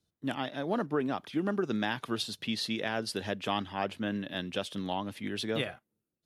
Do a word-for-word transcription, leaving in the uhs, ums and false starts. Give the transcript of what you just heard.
Now, I, I want to bring up, do you remember the Mac versus P C ads that had John Hodgman and Justin Long a few years ago? Yeah.